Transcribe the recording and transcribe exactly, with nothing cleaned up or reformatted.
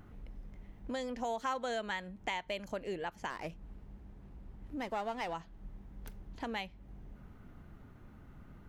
มึงโทรเข้าเบอร์มันแต่เป็นคนอื่นรับสายหมายความว่าไงวะทำไม